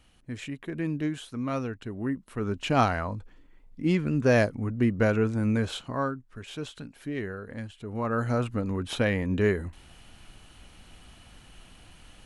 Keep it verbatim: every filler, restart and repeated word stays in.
If she could induce the mother to weep for the child, even that would be better than this hard, persistent fear as to what her husband would say and do.